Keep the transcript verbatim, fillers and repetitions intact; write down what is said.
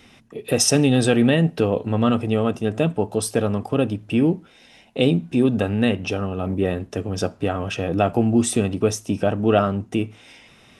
Essendo in esaurimento, man mano che andiamo avanti nel tempo, costeranno ancora di più e in più danneggiano l'ambiente, come sappiamo, cioè la combustione di questi carburanti